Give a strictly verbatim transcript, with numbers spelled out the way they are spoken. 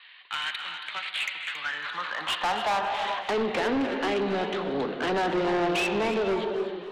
Art- und Poststrukturalismus entstand da ein ganz eigener Ton, einer der schmälerig